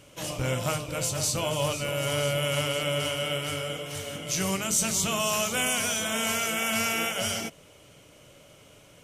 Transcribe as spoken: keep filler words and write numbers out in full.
بحق سساله جون سساله